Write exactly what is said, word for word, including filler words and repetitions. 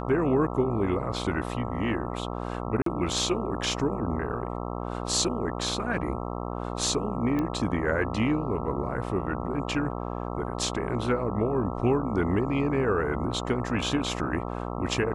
Their work only lasted a few years, but it was so extraordinary, so exciting, so near to the ideal of a life of adventure that it stands out more important than many an era in this country's history which had